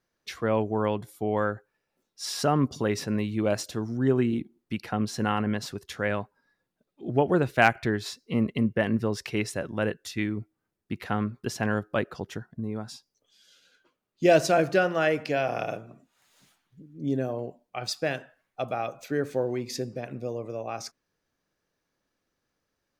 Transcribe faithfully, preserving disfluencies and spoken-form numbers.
trail world for some place in the U S to really become synonymous with trail. What were the factors in, in Bentonville's case that led it to become the center of bike culture in the U S? Yeah, so I've done like, uh, you know, I've spent about three or four weeks in Bentonville over the last